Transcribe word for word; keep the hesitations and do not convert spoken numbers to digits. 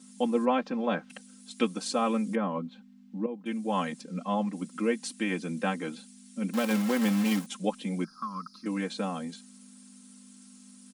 On the right and left stood the silent guards, robed in white and armed with great spears and daggers, and men and women mutes watching with hard, curious eyes.